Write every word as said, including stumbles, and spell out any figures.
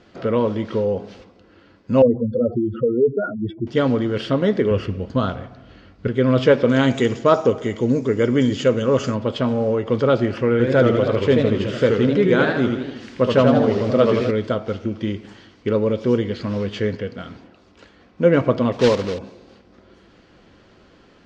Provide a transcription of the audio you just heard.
Però dico, noi contratti di solidarietà discutiamo diversamente cosa si può fare, perché non accetto neanche il fatto che comunque Garbini dice bene, allora se non facciamo i contratti di solidarietà di quattrocentodiciassette impiegati, facciamo i contratti di solidarietà per tutti i lavoratori che sono novecento e tanti. Noi abbiamo fatto un accordo